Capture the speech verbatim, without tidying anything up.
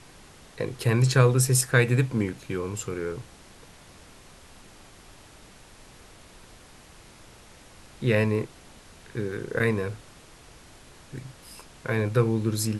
Yani kendi çaldığı sesi kaydedip mi yüklüyor onu soruyorum. Yani e, aynen. Aynen davuldur zil